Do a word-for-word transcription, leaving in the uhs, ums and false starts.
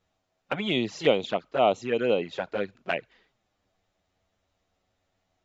I mean, you see your instructor, see whether the instructor like